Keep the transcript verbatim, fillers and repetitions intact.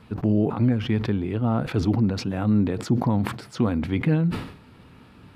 wo engagierte Lehrer versuchen, das Lernen der Zukunft zu entwickeln.